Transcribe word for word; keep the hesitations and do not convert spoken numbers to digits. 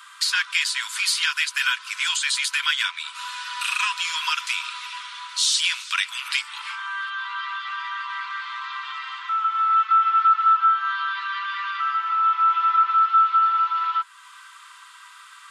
Que se oficia desde la Arquidiócesis de Miami. Radio Martí, siempre contigo.